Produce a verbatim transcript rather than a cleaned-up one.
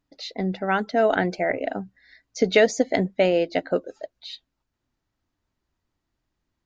in Toronto, Ontario, to Joseph and Faye Jakobowicz.